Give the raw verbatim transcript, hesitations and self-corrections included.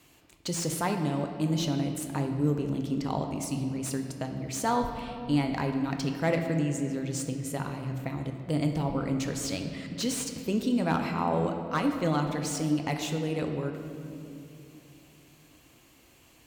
Just a side note, in the show notes, I will be linking to all of these so you can research them yourself, and I do not take credit for these. These are just things that I have found and thought were interesting. Just thinking about how I feel after staying extra late at work.